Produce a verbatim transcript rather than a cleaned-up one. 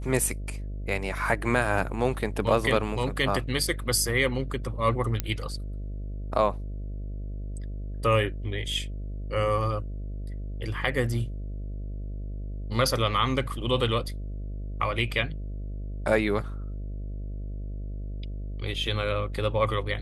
تتمسك؟ يعني حجمها ممكن تبقى اصغر، ممكن ممكن ممكن اه. تتمسك، بس هي ممكن تبقى اكبر من الايد اصلا. اه. طيب ماشي. أه الحاجة دي مثلا عندك في الأوضة دلوقتي، حواليك يعني؟ ايوه. ماشي، أنا كده بقرب يعني.